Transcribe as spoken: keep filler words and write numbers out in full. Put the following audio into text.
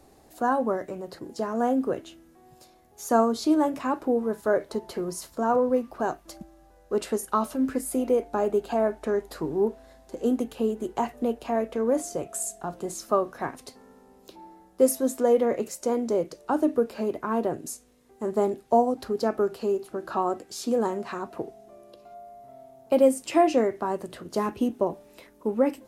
flower in the Tujia language. So Xilankapu referred to Tu's flowery quilt, which was often preceded by the character Tu to indicate the ethnic characteristics of this folk craft. This was later extended to other brocade items, and then all Tujia brocades were called Xilankapu. It is treasured by the Tujia people, who recognize